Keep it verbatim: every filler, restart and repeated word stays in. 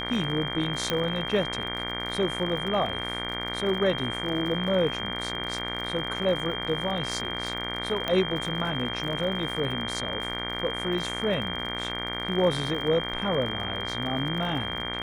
he who had been so energetic, so full of life, so ready for all emergencies, so clever at devices, so able to manage not only for himself, but for his friends. He was, as it were, paralysed and unmanned.